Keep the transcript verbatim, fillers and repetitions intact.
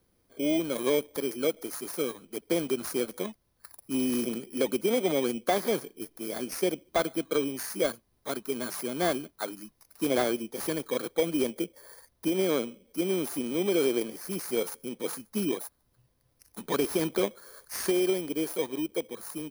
uno, dos, tres lotes, eso dependen, ¿cierto? Y lo que tiene como ventajas es que al ser parque provincial, parque nacional, tiene las habilitaciones correspondientes, tiene, tiene un sinnúmero de beneficios impositivos. Por ejemplo, cero ingresos brutos por